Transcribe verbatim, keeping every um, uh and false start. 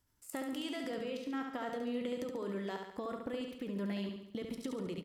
സംഗീത ഗവേഷണ അക്കാദമിയുടേതുപോലുള്ള കോർപ്പറേറ്റ് പിന്തുണയും ലഭിച്ചുകൊണ്ടിരിക്കും.